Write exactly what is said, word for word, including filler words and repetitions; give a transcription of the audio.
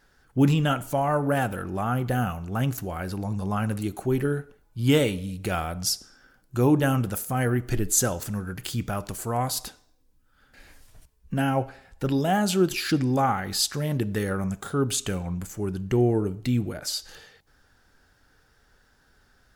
Would he not far rather lie down lengthwise along the line of the equator? Yea, ye gods, go down to the fiery pit itself in order to keep out the frost? Now, that Lazarus should lie stranded there on the curbstone before the door of Dives